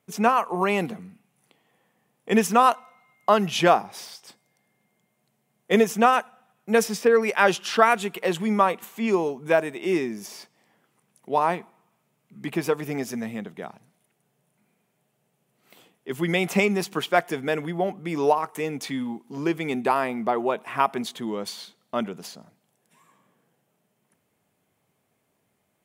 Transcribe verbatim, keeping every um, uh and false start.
It's not random. And it's not unjust. And it's not necessarily as tragic as we might feel that it is. Why? Because everything is in the hand of God. If we maintain this perspective, men, we won't be locked into living and dying by what happens to us under the sun.